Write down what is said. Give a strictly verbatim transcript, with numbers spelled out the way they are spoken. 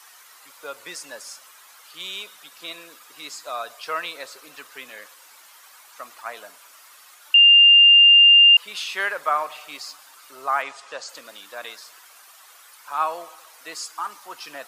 uh, business. He began his uh, journey as an entrepreneur from Thailand. He shared about his life testimony, that is, how this unfortunate